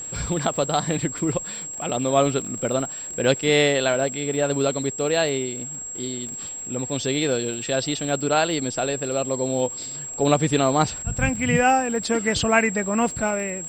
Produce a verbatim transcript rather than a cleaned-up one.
Una patada en el culo, hablando mal, perdona, pero es que la verdad es que quería debutar con victoria y, y lo hemos conseguido. Yo soy así, soy natural y me sale celebrarlo como, como un aficionado más. La tranquilidad, el hecho de que Solari te conozca, de